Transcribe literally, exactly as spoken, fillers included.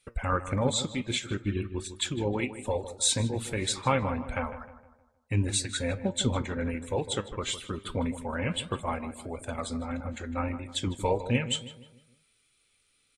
The power can also be distributed with two oh eight volt single-phase highline power. In this example, two hundred eight volts are pushed through twenty-four amps, providing four thousand nine hundred ninety-two volt amps.